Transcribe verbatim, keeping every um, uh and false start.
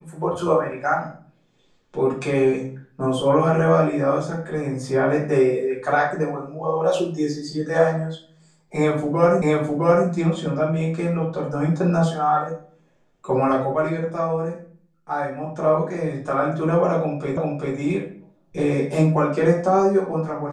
fútbol sudamericano, porque no solo ha revalidado esas credenciales de, de crack, de buen jugador a sus diecisiete años en el fútbol, en el fútbol argentino, sino también que en los torneos internacionales, como la Copa Libertadores, ha demostrado que está a la altura para competir, competir eh, en cualquier estadio contra cualquier